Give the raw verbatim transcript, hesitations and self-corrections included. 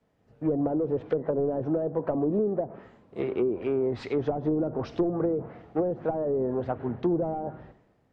Mi hermano se experta en es una época muy linda, eh, eh, es, eso ha sido una costumbre nuestra, de nuestra cultura.